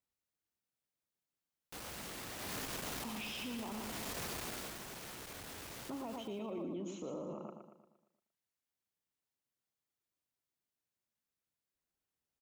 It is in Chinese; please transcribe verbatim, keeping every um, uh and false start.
哦，是吗？那还挺有意思的。